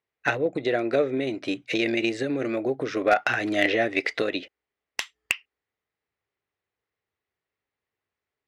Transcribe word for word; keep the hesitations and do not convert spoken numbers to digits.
ahabw'okugira ngu gavumenti eyemereize omurimo gw'okujuba aha nyanja ya Victoria.